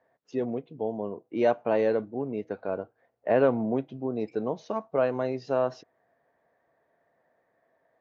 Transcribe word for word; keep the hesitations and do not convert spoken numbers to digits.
Sim, é muito bom, mano. E a praia era bonita, cara. Era muito bonita. Não só a praia, mas a